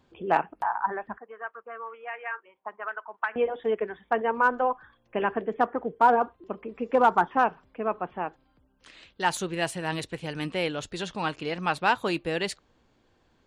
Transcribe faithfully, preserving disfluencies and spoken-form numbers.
La, a las agencias de la propiedad inmobiliaria me están llamando compañeros, oye, que nos están llamando, que la gente está preocupada, porque ¿qué, qué va a pasar? ¿Qué va a pasar? Las subidas se dan especialmente en los pisos con alquiler más bajo y peores